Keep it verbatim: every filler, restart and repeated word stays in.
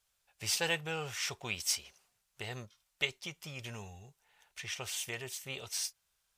Výsledek byl šokující. Během pěti týdnů přišlo svědectví od